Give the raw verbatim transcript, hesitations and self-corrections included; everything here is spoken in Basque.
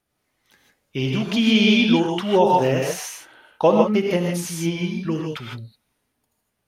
Edukiei lortu ordez, konpetentziei lotu.